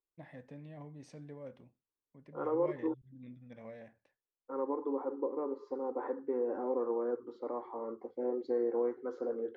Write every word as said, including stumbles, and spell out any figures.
ناحية تانية هو بيسلي وقته، وتبقى انا هواية برضو يعني من ضمن الهوايات. انا برضو بحب اقرا، بس انا بحب اقرا روايات بصراحه، انت فاهم، زي روايه مثلا